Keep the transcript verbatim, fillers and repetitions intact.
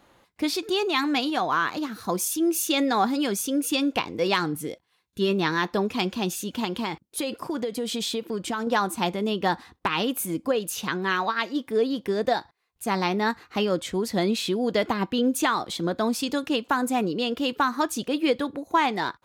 可是爹娘没有啊，哎呀，好新鲜哦，很有新鲜感的样子。爹娘啊，东看看西看看，最酷的就是师傅装药材的那个百子柜墙啊，哇，一格一格的。再来呢，还有储存食物的大冰窖，什么东西都可以放在里面，可以放好几个月都不坏呢。